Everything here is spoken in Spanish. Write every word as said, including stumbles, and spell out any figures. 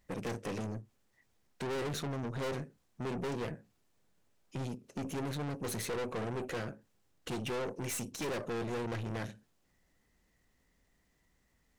perderte, Elena. Tú eres una mujer muy bella y, y tienes una posición económica que yo ni siquiera podría imaginar.